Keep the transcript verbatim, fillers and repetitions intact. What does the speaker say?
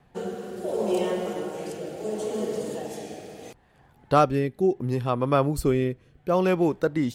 ဒါပြင်ကိုအမြင်ဟာမမှန်ဘူးဆိုရင်ပြောင်းလဲဖို့တတိ